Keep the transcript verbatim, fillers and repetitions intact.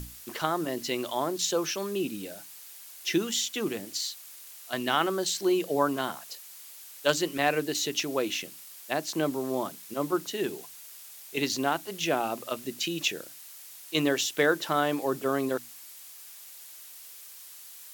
commenting on social media to students, anonymously or not. Doesn't matter the situation. That's number one. Number two, it is not the job of the teacher in their spare time or during their